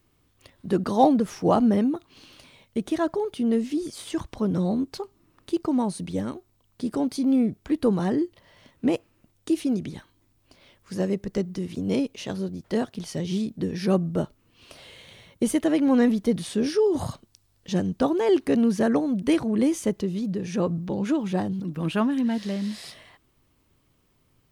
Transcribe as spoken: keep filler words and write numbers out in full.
de grande foi même, et qui raconte une vie surprenante, qui commence bien, qui continue plutôt mal, mais qui finit bien. Vous avez peut-être deviné, chers auditeurs, qu'il s'agit de Job. Et c'est avec mon invité de ce jour, Jeanne Tornel, que nous allons dérouler cette vie de Job. Bonjour Jeanne. Bonjour Marie-Madeleine.